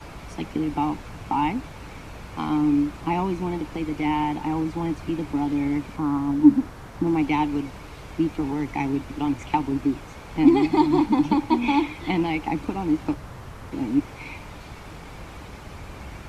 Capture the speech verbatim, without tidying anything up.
It's like about five. Um, I always wanted to play the dad. I always wanted to be the brother. Um, when my dad would leave for work, I would put on his cowboy boots. And, and like, I put on his coat.